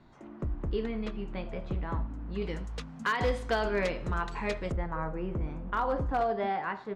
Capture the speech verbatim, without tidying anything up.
Even if you think that you don't, you do. I discovered my purpose and my reason. I was told that I should